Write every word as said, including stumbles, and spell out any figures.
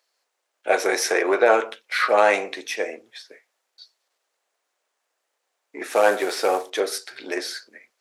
as I say, without trying to change things. You find yourself just listening.